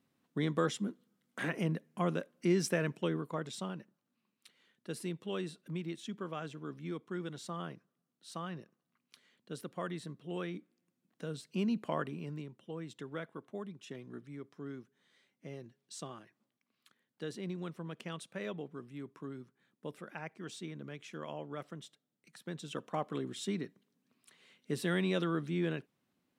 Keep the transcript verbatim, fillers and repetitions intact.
reimbursement? And are the is that employee required to sign it? Does the employee's immediate supervisor review, approve, and assign sign it? Does the party's employee, does any party in the employee's direct reporting chain review, approve, and sign? Does anyone from accounts payable review, approve, both for accuracy and to make sure all referenced expenses are properly receipted? Is there any other review in a